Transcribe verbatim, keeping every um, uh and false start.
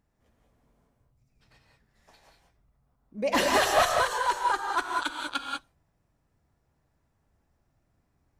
Ve